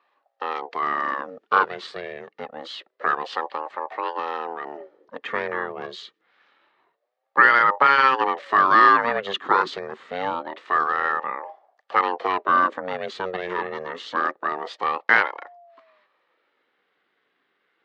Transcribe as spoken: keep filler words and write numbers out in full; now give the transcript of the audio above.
And uh, obviously it was probably something from pregame, and the trainer was ran out of bag and it fell out. We were just crossing the field, it fell out, or cutting tape off, or maybe somebody had it in their sock by mistake. I don't know.